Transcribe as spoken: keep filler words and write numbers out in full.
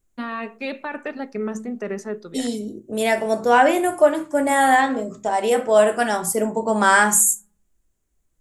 Ah, ¿qué parte es la que más te interesa de tu viaje? Y mira, como todavía no conozco nada, me gustaría poder conocer un poco más